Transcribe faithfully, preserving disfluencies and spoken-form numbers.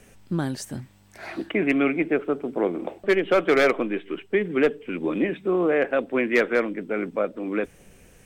Μάλιστα. Και δημιουργείται αυτό το πρόβλημα. Περισσότερο έρχονται στο σπίτι, βλέπει τους γονείς του, που ενδιαφέρουν κτλ. Τον βλέπει